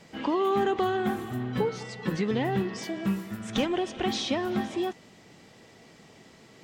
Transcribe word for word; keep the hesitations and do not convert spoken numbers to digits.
Короба, пусть удивляются, с кем распрощалась я.